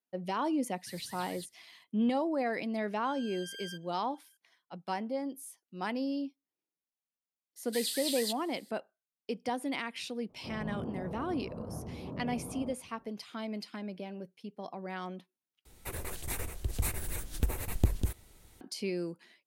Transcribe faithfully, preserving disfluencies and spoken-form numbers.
The values exercise, nowhere in their values is wealth, abundance, money. So they say they want it, but it doesn't actually pan out in their values. And I see this happen time and time again with people around to